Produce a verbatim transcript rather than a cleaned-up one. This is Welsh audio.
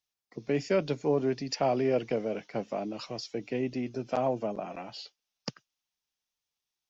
Gobeithio dy fod wedi talu ar gyfer y cyfan achos fe gei di dy ddal fel arall.